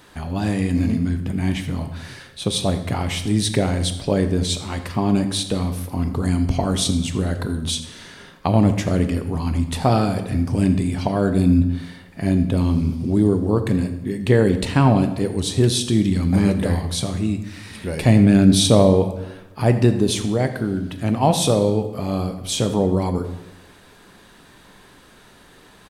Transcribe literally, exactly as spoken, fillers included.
L A, and then he moved to Nashville. So it's like, gosh, these guys play this iconic stuff on Graham Parsons records. I want to try to get Ronnie Tutt and Glenn D. Hardin. And um, we were working at Gary Talent. It was his studio, Mad okay. Dog. So he right. came in. So I did this record, and also uh, several Robert